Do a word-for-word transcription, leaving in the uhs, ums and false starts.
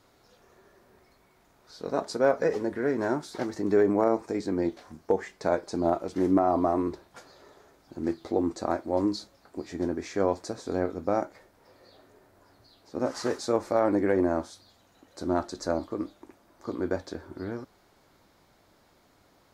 So that's about it in the greenhouse. Everything doing well. These are my bush type tomatoes, my Marmande and my plum type ones, which are going to be shorter, so they're at the back. So that's it so far in the greenhouse. Tomato time, couldn't couldn't be better, really.